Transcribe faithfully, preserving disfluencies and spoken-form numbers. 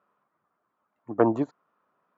бандитский